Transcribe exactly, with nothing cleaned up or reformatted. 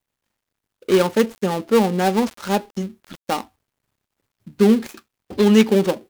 Et en fait, c'est un peu en avance rapide tout ça. Donc, on est content.